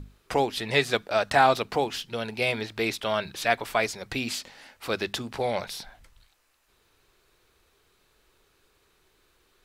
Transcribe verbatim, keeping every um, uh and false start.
approach, and his uh, Tao's approach during the game is based on sacrificing a piece for the two pawns.